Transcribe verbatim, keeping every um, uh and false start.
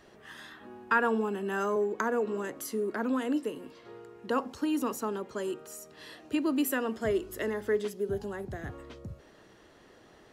I don't want to know. I don't want to, I don't want anything. Don't, please don't sell no plates. People be selling plates and their fridges be looking like that.